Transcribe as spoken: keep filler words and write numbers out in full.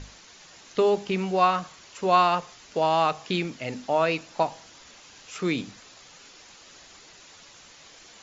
Toh Kim Hwa, Chua Phua Kim and Ooi Kok Chuen.